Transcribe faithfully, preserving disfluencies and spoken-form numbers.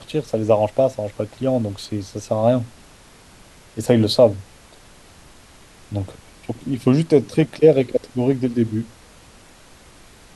sortir, ça les arrange pas, ça arrange pas le client, donc c'est, ça sert à rien. Et ça, ils le savent. Donc, faut- il faut juste être très clair et catégorique dès le début.